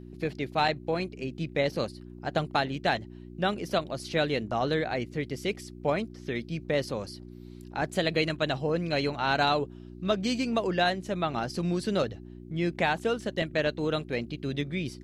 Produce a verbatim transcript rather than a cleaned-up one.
fifty-five point eight zero pesos at ang palitan ng isang Australian dollar ay thirty-six point three zero pesos. At sa lagay ng panahon ngayong araw, magiging maulan sa mga sumusunod. Newcastle sa temperaturang twenty-two degrees,